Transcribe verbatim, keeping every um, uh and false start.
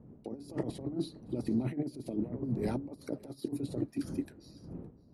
Por estas razones, las imágenes se salvaron de ambas catástrofes artísticas.